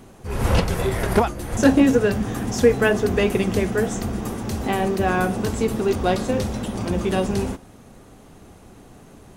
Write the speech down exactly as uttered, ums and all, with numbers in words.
Come on. So these are the sweetbreads with bacon and capers. And uh, let's see if Philippe likes it. And if he doesn't,